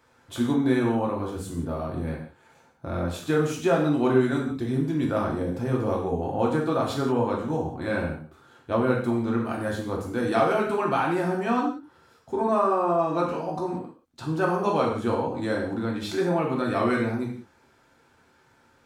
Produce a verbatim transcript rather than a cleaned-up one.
즐겁네요라고 하셨습니다. 예. 아, 실제로 쉬지 않는 월요일은 되게 힘듭니다. 예, 타이어드하고 어제 또 날씨가 좋아가지고 예, 야외 활동들을 많이 하신 것 같은데 야외 활동을 많이 하면 코로나가 조금 잠잠한가 봐요, 그죠? 예, 우리가 이제 실내 생활보다는 야외를 하니